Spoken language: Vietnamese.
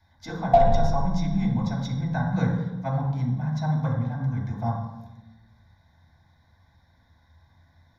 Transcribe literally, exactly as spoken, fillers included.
chữa khỏi bệnh cho sáu mươi chín nghìn một trăm chín mươi tám người và một nghìn ba trăm bảy mươi lăm người tử vong.